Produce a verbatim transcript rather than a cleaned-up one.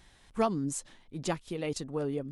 "Crumbs!" ejaculated William.